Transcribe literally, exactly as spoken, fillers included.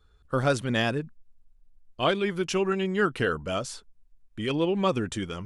Her husband added, "I leave the children in your care, Bess. Be a little mother to them."